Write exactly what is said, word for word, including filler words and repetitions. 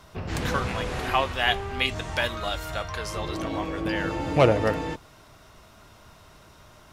curtain, like how that made the bed left up because Zelda's no longer there. Whatever.